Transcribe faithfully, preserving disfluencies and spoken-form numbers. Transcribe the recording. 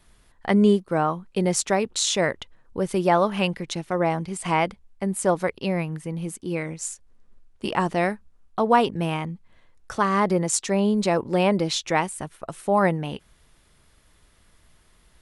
A Negro, in a striped shirt, with a yellow handkerchief around his head and silver earrings in his ears. The other, a white man, clad in a strange, outlandish dress of a foreign make.